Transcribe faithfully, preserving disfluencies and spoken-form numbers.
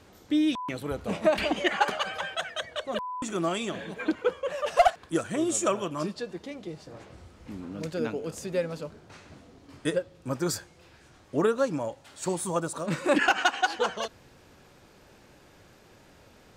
ピーやそれやったらしかないやん。いや編集あるからなんちょっとケンケンしてます。もうちょっと落ち着いてやりましょう。え待ってください。俺が今少数派ですか？